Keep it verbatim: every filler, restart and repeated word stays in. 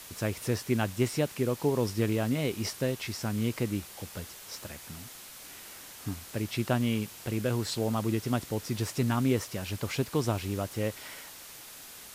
Keď sa ich cesty na desiatky rokov rozdelia, nie je isté, či sa niekedy opäť stretnú. Hm. Pri čítaní príbehu Slona budete mať pocit, že ste na mieste a že to všetko zažívate.